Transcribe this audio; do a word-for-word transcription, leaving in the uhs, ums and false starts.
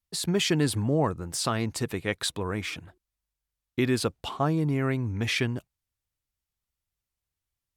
This mission is more than scientific exploration. It is a pioneering mission